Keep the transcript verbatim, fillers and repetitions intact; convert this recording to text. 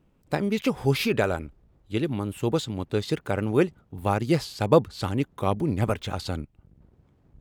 تمہ وز چھ ہوشی ڈلان ییٚلہ منصوبس متٲثر کرن وٲلۍ واریاہ سبب سانہِ قابو نیبر چھ آسان۔